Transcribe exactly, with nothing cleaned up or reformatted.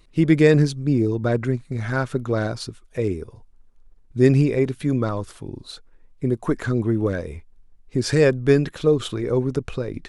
He began his meal by drinking half a glass of ale. Then he ate a few mouthfuls, in a quick, hungry way, his head bent closely over the plate,